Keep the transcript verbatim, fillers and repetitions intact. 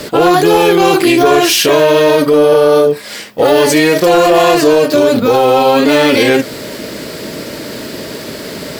A dolgok igazsága azért alázatodban elért.